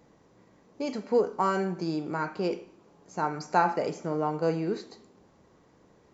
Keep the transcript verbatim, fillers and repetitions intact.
Need to put on the market some stuff that is no longer used.